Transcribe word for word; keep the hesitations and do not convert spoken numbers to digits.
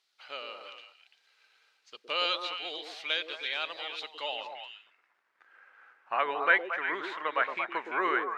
Heard. The birds have all fled and the animals are gone. I will make Jerusalem a heap of ruins.